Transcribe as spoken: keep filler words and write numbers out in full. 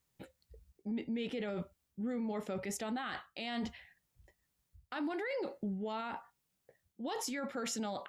m- make it a room more focused on that. And I'm wondering what, what's your personal